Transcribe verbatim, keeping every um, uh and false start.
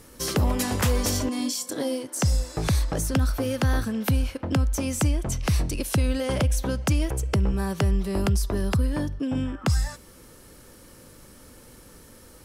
Ohne dich nicht dreht. Weißt du noch, wir waren wie hypnotisiert. Die Gefühle explodiert, immer wenn wir uns berührten.